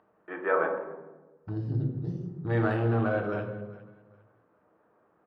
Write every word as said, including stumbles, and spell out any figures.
definitivamente. Me imagino, la verdad.